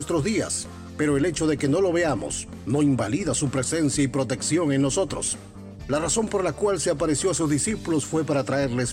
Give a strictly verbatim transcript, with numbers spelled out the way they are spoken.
nuestros días, pero el hecho de que no lo veamos no invalida su presencia y protección en nosotros. La razón por la cual se apareció a sus discípulos fue para traerles